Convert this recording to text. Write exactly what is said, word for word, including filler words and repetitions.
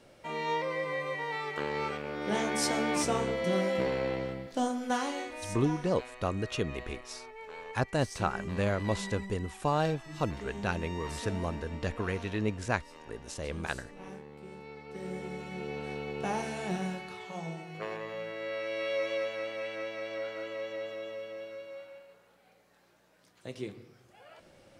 Blue delft on the chimneypiece. At that time, there must have been five hundred dining rooms in London decorated in exactly the same manner. Thank you.